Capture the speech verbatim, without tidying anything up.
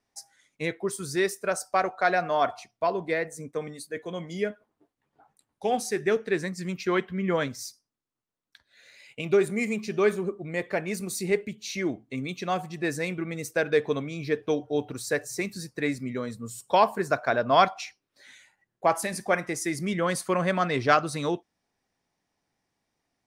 em recursos extras para o Calha Norte. Paulo Guedes, então ministro da Economia, concedeu trezentos e vinte e oito milhões. Em dois mil e vinte e dois, o, o mecanismo se repetiu. Em vinte e nove de dezembro, o Ministério da Economia injetou outros setecentos e três milhões nos cofres da Calha Norte. quatrocentos e quarenta e seis milhões foram remanejados em outros